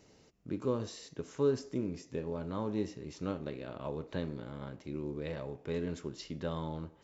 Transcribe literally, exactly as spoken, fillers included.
because the first thing is that !wah! nowadays is not like our time ah Thiru where our parents would sit down